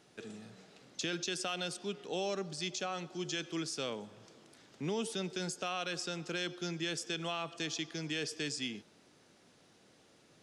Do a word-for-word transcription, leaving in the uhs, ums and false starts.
Cel ce s-a născut orb zicea în cugetul său: nu sunt în stare să întreb când este noapte și când este zi.